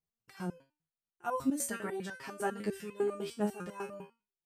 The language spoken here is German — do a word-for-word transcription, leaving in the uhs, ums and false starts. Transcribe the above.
kann. Auch Mister Granger kann seine Gefühle nun nicht mehr verbergen.